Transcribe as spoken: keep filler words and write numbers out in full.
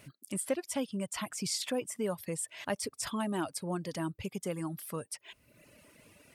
Instead of taking a taxi straight to the office, I took time out to wander down Piccadilly on foot.